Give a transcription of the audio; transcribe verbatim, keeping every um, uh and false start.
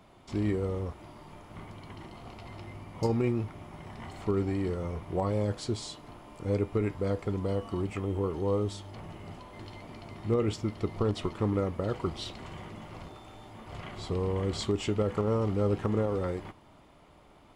the uh, homing for the uh, y-axis. I had to put it back in the back originally where it was. Noticed that the prints were coming out backwards, so I switched it back around and now they're coming out right.